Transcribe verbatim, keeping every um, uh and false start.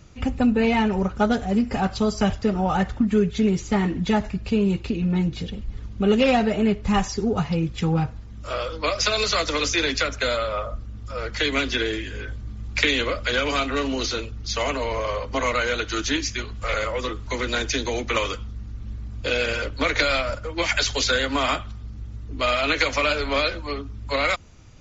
ka dambeeyaan warqado adinka aad soo saarteen oo aad ku joojinaysaan jaadka Kenya ka iman jiray ma laga yaabaa inay taasi u ahay jawaab saan la socota Falastiin ay jaadka ka iman jiray Kenya ayaamahan dhan muusan socon oo mar hore ayaa la joojiyay sidii cudurka covid nineteen oo bilowday marka wax isqoseeya maaha ma anaka falaa